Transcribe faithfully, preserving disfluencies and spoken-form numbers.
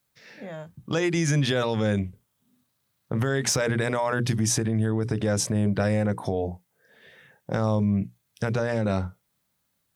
Yeah. Ladies and gentlemen, I'm very excited and honored to be sitting here with a guest named Diana Cole. Um, now, Diana,